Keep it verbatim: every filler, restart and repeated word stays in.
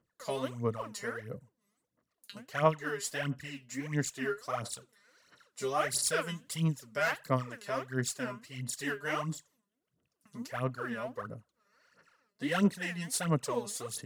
Collingwood, Ontario. The Calgary Stampede Junior Steer Classic. July seventeenth, back on the Calgary Stampede Steer Grounds in Calgary, Alberta. The Young Canadian Seminole Associ-